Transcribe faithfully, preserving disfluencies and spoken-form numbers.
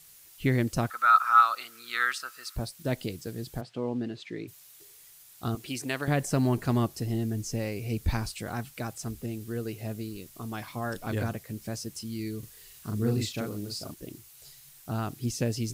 hear him talk about how in years of his past decades of his pastoral ministry, um, he's never had someone come up to him and say, "Hey, pastor, I've got something really heavy on my heart. I've yeah. got to confess it to you. I'm really struggling with something." Um, he says he's